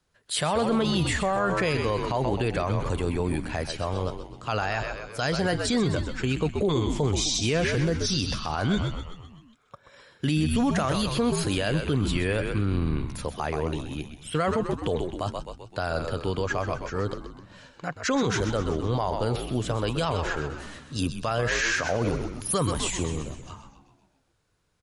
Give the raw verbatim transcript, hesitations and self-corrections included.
瞧了这么一圈，这个考古队长可就犹豫开枪了。看来呀、啊，咱现在进的是一个供奉邪神的祭坛。李组长一听此言，顿觉，嗯，此话有理。虽然说不懂吧，但他多多少少知道，那正神的容貌跟塑像的样式，一般少有这么凶的吧。